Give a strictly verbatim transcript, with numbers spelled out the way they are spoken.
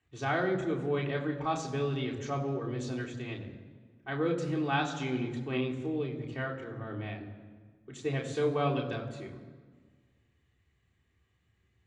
Desiring to avoid every possibility of trouble or misunderstanding, I wrote to him last June explaining fully the character of our men, which they have so well lived up to.